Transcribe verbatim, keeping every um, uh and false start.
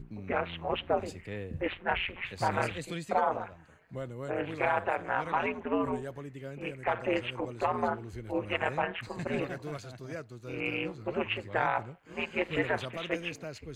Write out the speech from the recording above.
udělali jsme ostali bez našich starostí práva. Bueno, bueno, zgrada na Malým dvoru i katedrsku doma ovdje na Banjskom bregu. Budući da mi djece